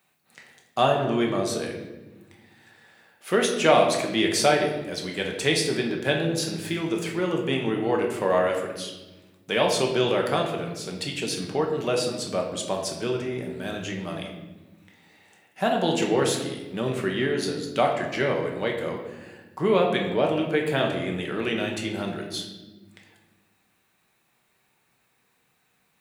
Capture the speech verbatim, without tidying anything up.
I'm Louis Mazzei. First jobs can be exciting as we get a taste of independence and feel the thrill of being rewarded for our efforts. They also build our confidence and teach us important lessons about responsibility and managing money. Hannibal Jaworski, known for years as Doctor Joe in Waco, grew up in Guadalupe County in the early nineteen hundreds.